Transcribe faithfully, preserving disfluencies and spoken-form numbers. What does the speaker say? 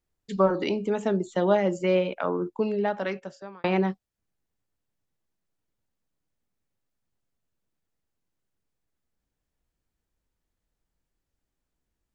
برضو انت مثلا بتسواها ازاي، او يكون لها طريقه تسويه معينه؟